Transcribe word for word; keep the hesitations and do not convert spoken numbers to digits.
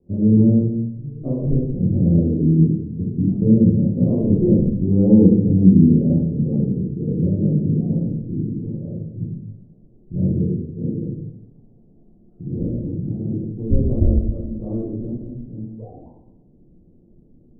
Okay. Uh, if you can, I thought we should throw a candy at the budget, so that might be a more feasible option. Not really excited. Well, uh, well, they're going to have some garbage, don't they? So.